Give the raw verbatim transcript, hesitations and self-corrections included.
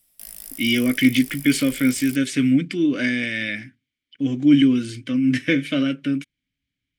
E eu acredito que o pessoal francês deve ser muito é, orgulhoso, então não deve falar tanto.